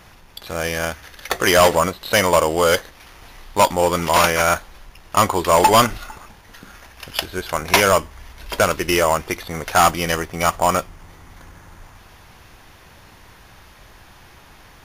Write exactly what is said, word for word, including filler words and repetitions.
It's a uh, pretty old one. It's seen a lot of work, a lot more than my uh, uncle's old one, which is this one here. I've done a video on fixing the carby and everything up on it.